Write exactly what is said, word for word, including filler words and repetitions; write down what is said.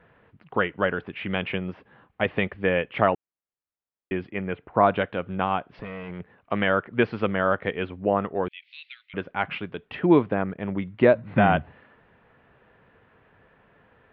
great writers that she mentions. I think that Child is in this project of not saying America, this is America is one or the other, but is actually the two of them, and we get hmm. that